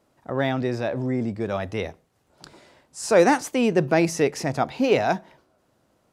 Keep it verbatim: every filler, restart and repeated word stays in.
around is a really good idea. So that's the, the basic setup here.